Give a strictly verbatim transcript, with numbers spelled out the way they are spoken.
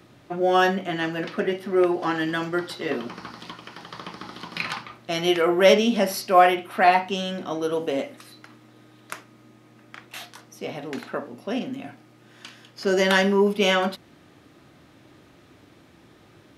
one and I'm going to put it through on a number two. And it already has started cracking a little bit. See, I had a little purple clay in there. So then I move down to